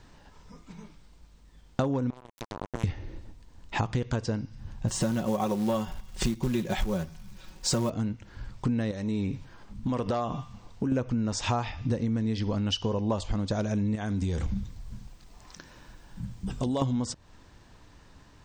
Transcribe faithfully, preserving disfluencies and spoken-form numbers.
أول حقيقة الثناء على الله في كل الأحوال، سواء كنا يعني مرضى ولا كنا صحاح، دائما يجب أن نشكر الله سبحانه وتعالى على النعم دياله. اللهم